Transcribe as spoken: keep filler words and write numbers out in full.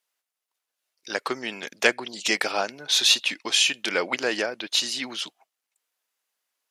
La commune d'Agounie Guegrane se situe au sud de la wilaya de Tizi Ouzou.